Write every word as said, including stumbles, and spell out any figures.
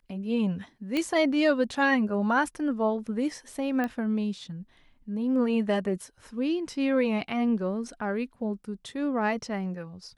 Again, this idea of a triangle must involve this same affirmation, namely that its three interior angles are equal to two right angles.